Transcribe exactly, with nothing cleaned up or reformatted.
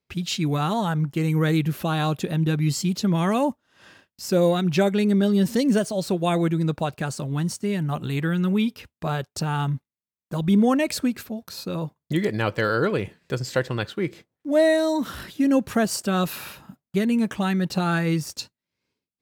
peachy well. I'm getting ready to fly out to M W C tomorrow. So I'm juggling a million things. That's also why we're doing the podcast on Wednesday and not later in the week. But um, there'll be more next week, folks. So you're getting out there early. It doesn't start till next week. Well, you know, press stuff, getting acclimatized,